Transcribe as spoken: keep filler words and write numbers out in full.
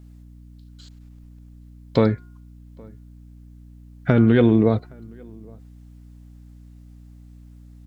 طيب. حلو، يلا اللي بعده.